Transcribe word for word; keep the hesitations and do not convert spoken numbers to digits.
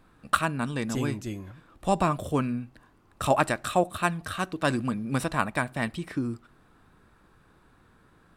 ขั้นนั้นเลยนะเว้ยจริงๆเพราะบางคนเขาอาจจะเข้าขั้นฆ่าตัวตายหรือเหมือนเหมือนสถานการณ์แฟนพี่คือ